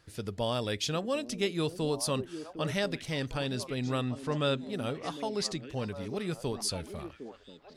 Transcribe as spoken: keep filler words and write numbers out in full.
for the by-election. I wanted to get your thoughts on, on how the campaign has been run from a, you know, a holistic point of view. What are your thoughts so far?